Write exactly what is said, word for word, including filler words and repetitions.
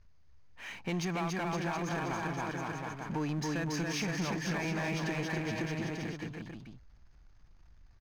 Jenže válka pořád trvá. Bojím se, co všechno Ukrajina ještě trpí.